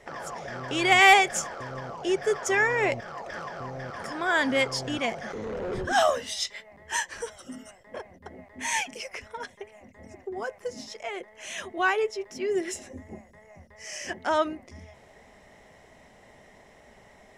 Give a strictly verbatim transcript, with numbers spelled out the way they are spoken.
Eat it! Eat the dirt! Come on, bitch, eat it. Oh, shit! You guys, what the shit? Why did you do this? Um...